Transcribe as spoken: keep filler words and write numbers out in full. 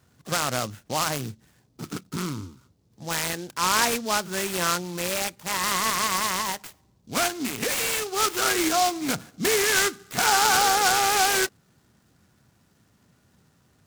proud of. Why? When I was a young meerkat. When he was a young meerkat.